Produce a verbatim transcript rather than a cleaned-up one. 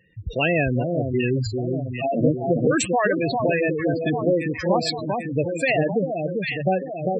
plan is, uh, the first part of his plan is to trust the Fed, but